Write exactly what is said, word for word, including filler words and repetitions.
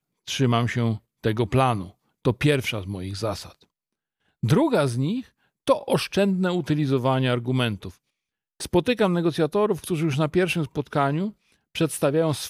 trzymam się tego planu. To pierwsza z moich zasad. Druga z nich to oszczędne utylizowanie argumentów. Spotykam negocjatorów, którzy już na pierwszym spotkaniu przedstawiają